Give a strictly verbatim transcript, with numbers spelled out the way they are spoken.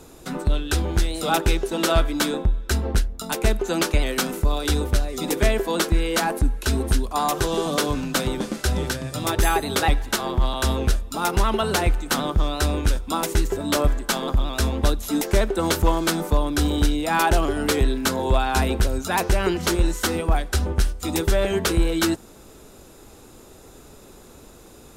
So I kept on loving you, I kept on caring for you. To the very first day I took you to our home, baby. My daddy liked you, uh-huh. My mama liked you, uh-huh. My sister loved you, uh-huh. But you kept on forming for me. I don't really know why, cause I can't really say why. To the very day you